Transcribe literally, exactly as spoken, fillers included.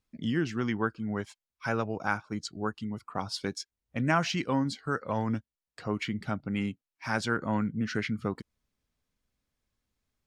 years really working with high-level athletes, working with CrossFit. And now she owns her own coaching company, has her own nutrition focus.